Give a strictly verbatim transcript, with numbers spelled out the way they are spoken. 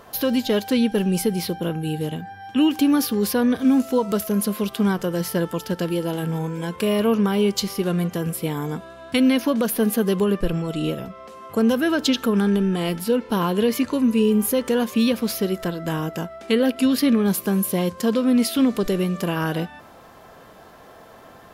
Questo di certo gli permise di sopravvivere. L'ultima, Susan, non fu abbastanza fortunata ad essere portata via dalla nonna, che era ormai eccessivamente anziana, e ne fu abbastanza debole per morire. Quando aveva circa un anno e mezzo, il padre si convinse che la figlia fosse ritardata e la chiuse in una stanzetta dove nessuno poteva entrare.